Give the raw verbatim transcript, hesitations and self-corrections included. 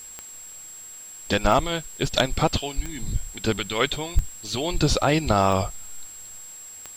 Der Name ist ein Patronym mit der Bedeutung „Sohn des Einar“.